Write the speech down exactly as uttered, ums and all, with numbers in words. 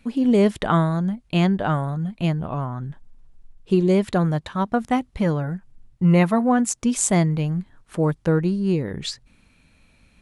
He lived on and on and on. He lived on the top of that pillar, never once descending, for thirty years.